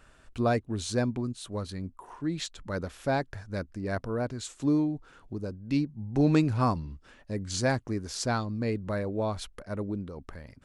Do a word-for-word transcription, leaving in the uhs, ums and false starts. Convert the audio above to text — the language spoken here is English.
Like resemblance was increased by the fact that the apparatus flew with a deep booming hum, exactly the sound made by a wasp at a window pane.